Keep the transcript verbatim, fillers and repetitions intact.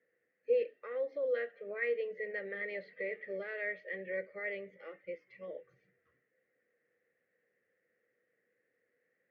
He also left writings in the manuscript, letters and recordings of his talks.